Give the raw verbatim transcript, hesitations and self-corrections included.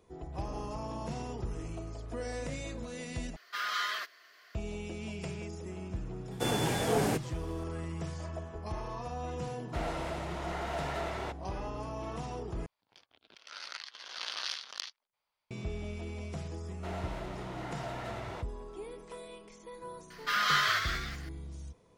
Always pray with easy joys. Always, always easy. Give thanks and also